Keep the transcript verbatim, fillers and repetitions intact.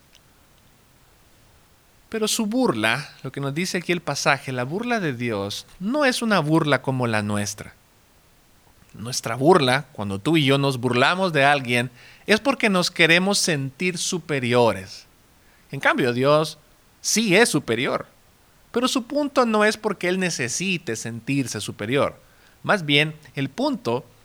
Pero su burla, lo que nos dice aquí el pasaje, la burla de Dios, no es una burla como la nuestra. Nuestra burla, cuando tú y yo nos burlamos de alguien, es porque nos queremos sentir superiores. En cambio, Dios sí es superior. Pero su punto no es porque Él necesite sentirse superior. Más bien, el punto